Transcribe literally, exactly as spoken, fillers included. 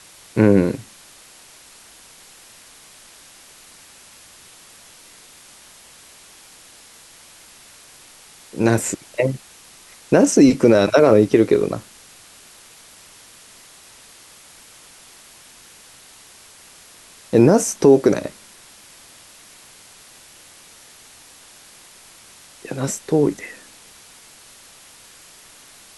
うん。那須ね。那須行くなら長野行けるけどな。え、那須遠くない？いや、那須遠いで。